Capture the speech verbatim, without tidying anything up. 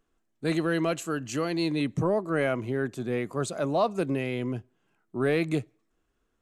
Thank you very much for joining the program here today. Of course, I love the name Rig